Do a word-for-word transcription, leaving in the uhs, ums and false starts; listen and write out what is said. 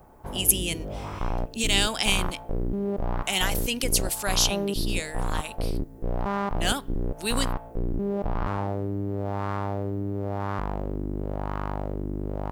easy, and you know, and and I think it's refreshing to hear, like, no, we would